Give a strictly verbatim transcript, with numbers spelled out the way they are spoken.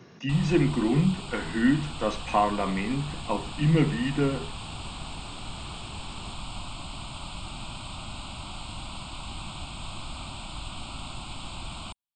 Diesem Grund erhöht das Parlament auch immer wieder